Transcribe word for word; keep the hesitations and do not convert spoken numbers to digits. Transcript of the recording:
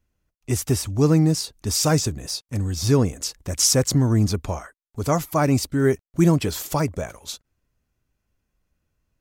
It's this willingness, decisiveness, and resilience that sets Marines apart. With our fighting spirit, we don't just fight battles.